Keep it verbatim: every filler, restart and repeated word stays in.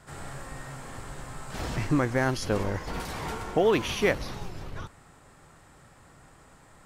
And my van's still there. Holy shit!